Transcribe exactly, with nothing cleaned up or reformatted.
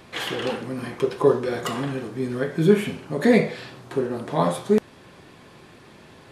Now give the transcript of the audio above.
so that when I put the cord back on, it'll be in the right position. Okay, put it on pause, please.